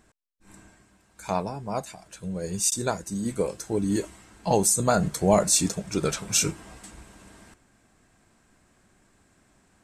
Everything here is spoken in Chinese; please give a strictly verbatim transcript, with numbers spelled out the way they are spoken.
卡拉马塔成为希腊第一个脱离奥斯曼土耳其统治的城市。